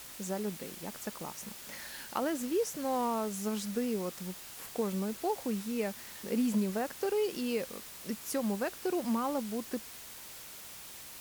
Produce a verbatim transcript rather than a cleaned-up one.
за людей. Як це класно. Але, звісно, завжди от в кожну епоху є різні вектори, і цьому вектору мала бути